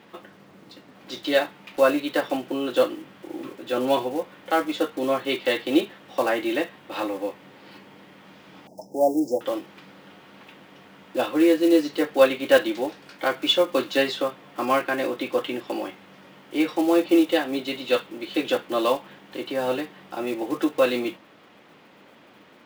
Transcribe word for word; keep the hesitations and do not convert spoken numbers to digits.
যেতিয়া পোৱালিকেইটা সম্পূৰ্ণ জন্ম হ'ব তাৰপিছত পুনৰ সেই খেৰখিনি সলাই দিলে ভাল হ'ব। পোৱালি যতন গাহৰি এজনীয়ে যেতিয়া পোৱালিকেইটা দিব তাৰ পিছৰ পৰ্যায় চোৱা আমাৰ কাৰণে অতি কঠিন সময়। এই সময়খিনিতে আমি যদি বিশেষ যত্ন লওঁ তেতিয়াহ'লে আমি বহুতো পোৱালি